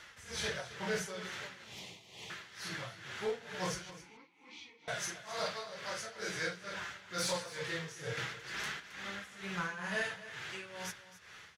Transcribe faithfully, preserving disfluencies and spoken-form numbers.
Você chegar começando, como você você fala, fala, fala, se apresenta, o pessoal está vendo quem você é. Meu nome é Mara, eu